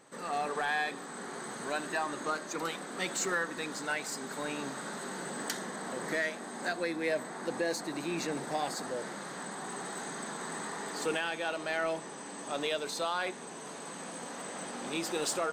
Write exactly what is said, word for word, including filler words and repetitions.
uh, rag, run it down the butt joint, make sure everything's nice and clean. Okay, that way we have the best adhesion possible. So now I got a marrow on the other side, and he's going to start